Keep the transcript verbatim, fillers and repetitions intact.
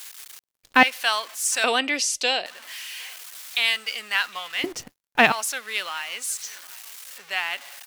I felt so understood. And in that moment, I also realized that